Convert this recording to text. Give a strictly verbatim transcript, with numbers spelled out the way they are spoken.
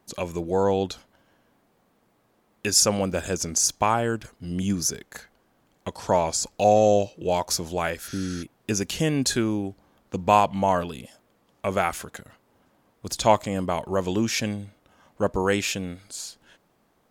of the world is someone that has inspired music across all walks of life. He is akin to the Bob Marley of Africa, with talking about revolution, reparations,